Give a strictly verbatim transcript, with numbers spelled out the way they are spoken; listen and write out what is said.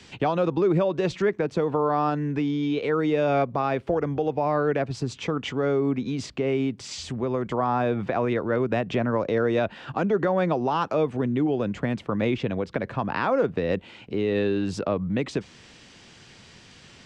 Y'all know the Blue Hill District. That's over on the area by Fordham Boulevard, Ephesus Church Road, Eastgate, Willow Drive, Elliott Road, that general area, undergoing a lot of renewal and transformation. And what's going to come out of it is a mix of